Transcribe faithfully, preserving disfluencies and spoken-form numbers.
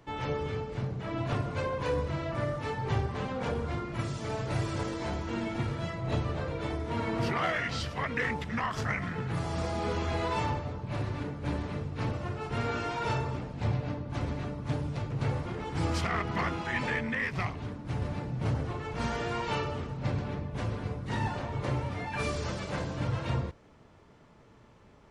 Fleisch von den Knochen! Verbannt in den Nether!